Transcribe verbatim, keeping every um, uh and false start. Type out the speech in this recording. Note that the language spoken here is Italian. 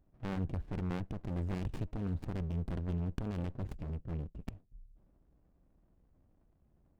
Ha anche affermato che l'esercito non sarebbe intervenuto nelle questioni politiche.